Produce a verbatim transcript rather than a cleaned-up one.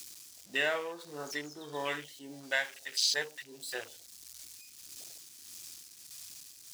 There was nothing to hold him back except himself.